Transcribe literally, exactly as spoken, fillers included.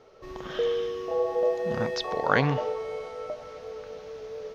That's boring.